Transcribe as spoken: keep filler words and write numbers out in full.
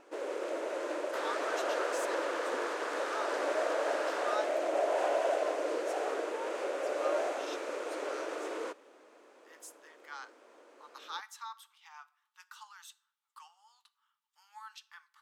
On the high tops, we have the colors gold, orange, and